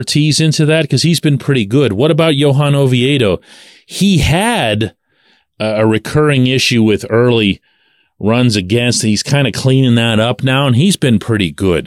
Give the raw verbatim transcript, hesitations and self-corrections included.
Ortiz into that? Because he's been pretty good. What about Johan Oviedo? He had a, a recurring issue with early runs against. He's kind of cleaning that up now, and he's been pretty good.